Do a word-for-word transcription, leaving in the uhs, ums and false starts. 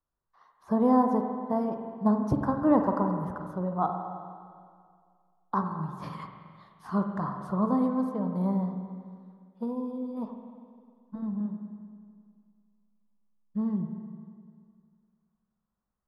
それは絶対、何時間ぐらいかかるんですか、それは。あ、もういい。そうか、そうなりますよね。へえ、うんうん。うん。